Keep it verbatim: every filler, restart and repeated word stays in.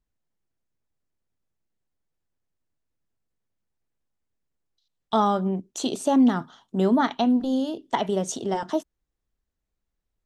Ờ, chị xem nào, nếu mà em đi ý, tại vì là chị là khách